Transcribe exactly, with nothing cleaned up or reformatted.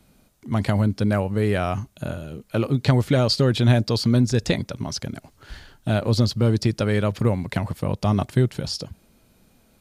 man kanske inte når via, eller kanske flera storageenheter som inte är tänkt att man ska nå. Och sen så behöver vi titta vidare på dem och kanske få ett annat fotfäste.